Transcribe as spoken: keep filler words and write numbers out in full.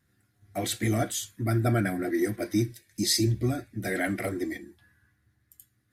Els pilots van demanar un avió petit i simple de gran rendiment.